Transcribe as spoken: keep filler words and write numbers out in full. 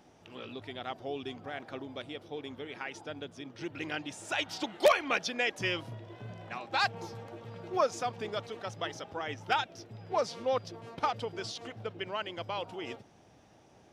Well, looking at upholding, Brian Kalumba here upholding very high standards in dribbling and decides to go imaginative. Now that was something that took us by surprise. That was not part of the script they've been running about with.